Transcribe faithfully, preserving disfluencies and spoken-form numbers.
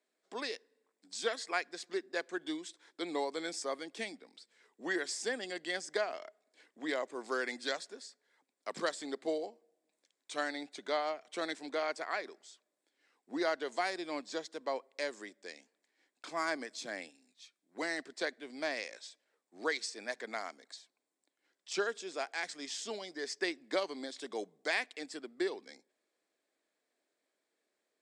split, just like the split that produced the northern and southern kingdoms. We are sinning against God. We are perverting justice, oppressing the poor, turning to God, turning from God to idols. We are divided on just about everything: climate change, wearing protective masks, race, and economics. Churches are actually suing their state governments to go back into the building